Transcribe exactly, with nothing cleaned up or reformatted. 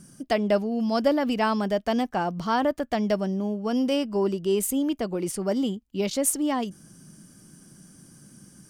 ತಂಡವು ಮೊದಲ ವಿರಾಮದ ತನಕ ಭಾರತ ತಂಡವನ್ನು ಒಂದೇ ಗೋಲಿಗೆ ಸೀಮಿತಗೊಳಿಸುವಲ್ಲಿ ಯಶಸ್ವಿಯಾಯಿತು.